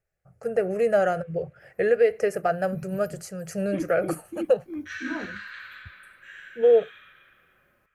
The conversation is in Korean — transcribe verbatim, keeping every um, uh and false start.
근데 우리나라는 뭐 엘리베이터에서 만나면 눈 마주치면 죽는 줄 알고 뭐